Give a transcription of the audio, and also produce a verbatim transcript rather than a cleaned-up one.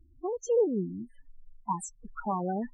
Where'd you leave? Asked the caller.